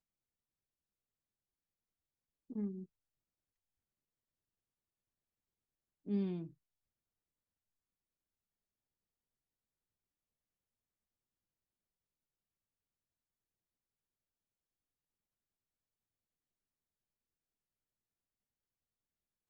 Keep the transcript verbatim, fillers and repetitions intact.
Ừ. Ừ.